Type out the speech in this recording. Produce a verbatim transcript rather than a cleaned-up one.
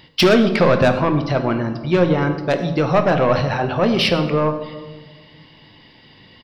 جایی که آدم‌ها می‌توانند بیایند و ایده‌ها و راه حل‌هایشان را